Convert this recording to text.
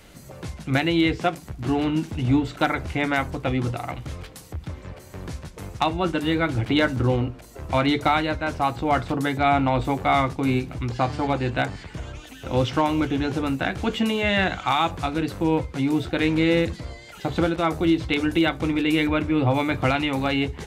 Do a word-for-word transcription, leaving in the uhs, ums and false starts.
मैंने ये सब ड्रोन यूज़ कर रखे हैं, मैं आपको तभी बता रहा हूँ। अव्वल दर्जे का घटिया ड्रोन, और ये कहा जाता है सात सौ आठ सौ रुपये का, नौ सौ का, कोई सात सौ का देता है, और स्ट्रॉन्ग मटेरियल से बनता है। कुछ नहीं है, आप अगर इसको यूज़ करेंगे, सबसे पहले तो आपको ये स्टेबिलिटी आपको नहीं मिलेगी, एक बार भी हवा में खड़ा नहीं होगा ये,